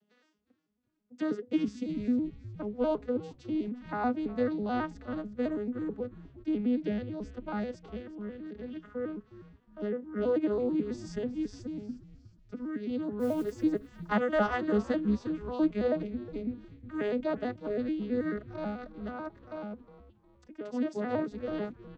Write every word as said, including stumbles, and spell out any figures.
Does A C U, a well-coached team, have in their last kind of veteran group with Damian Daniels, Tobias Cameron, and any crew? They're really going to lose seventy-three in a row this season. I don't know, I know seventy-six is really good, and, and Grant got that player of the year uh, knock uh, a couple hours ago.